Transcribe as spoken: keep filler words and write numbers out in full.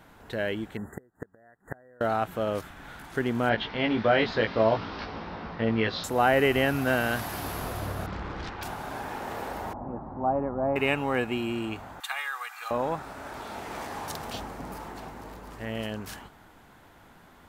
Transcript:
Uh, you can take the back tire off of pretty much any bicycle and you slide it in the you slide it right in where the tire would go, and